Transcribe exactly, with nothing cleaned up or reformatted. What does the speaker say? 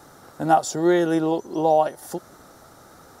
and that's really light